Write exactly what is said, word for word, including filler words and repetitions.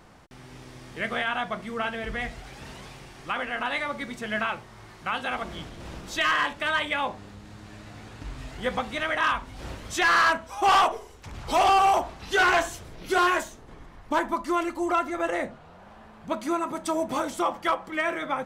ये कोई आ रहा है बग्गी उड़ाने मेरे पे। ला बेटा डालेगा बग्गी पीछे ले डाल डाल जरा बग्गी। चल कल आइयो ये बग्गी ना बेटा। चल हो हो यस यस भाई बग्गी वाले को उड़ा दिया मेरे। बग्गी वाला बच्चा वो भाई साहब क्या प्लेयर है भाई।